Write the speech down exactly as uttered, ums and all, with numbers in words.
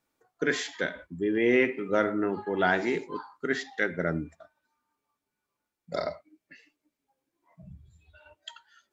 उत्कृष्ट विवेक गर्नको लागि उत्कृष्ट ग्रन्थ।